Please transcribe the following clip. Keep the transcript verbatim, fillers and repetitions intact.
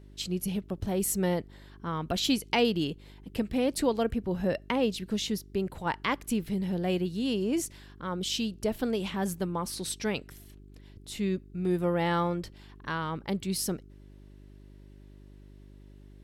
she needs a hip replacement, um, but she's eighty. Compared to a lot of people her age, because she was being quite active in her later years, um, she definitely has the muscle strength to move around um, and do some